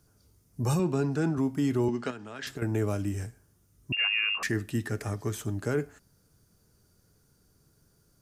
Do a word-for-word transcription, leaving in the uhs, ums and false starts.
भवबंधन रूपी रोग का नाश करने वाली है। शिव की कथा को सुनकर